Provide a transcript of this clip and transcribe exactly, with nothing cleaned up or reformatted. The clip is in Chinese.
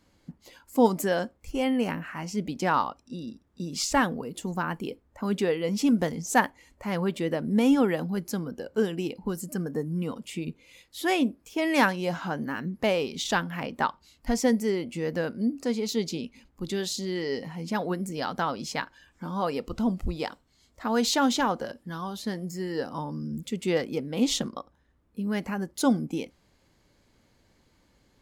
否则天良还是比较以以善为出发点，他会觉得人性本善，他也会觉得没有人会这么的恶劣或是这么的扭曲，所以天良也很难被伤害到。他甚至觉得嗯，这些事情不就是很像蚊子咬到一下，然后也不痛不痒，他会笑笑的，然后甚至嗯就觉得也没什么，因为他的重点